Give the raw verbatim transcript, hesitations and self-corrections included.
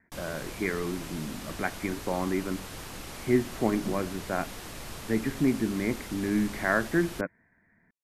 uh, Heroes and or Black James Bond even, his point was is that they just need to make new characters that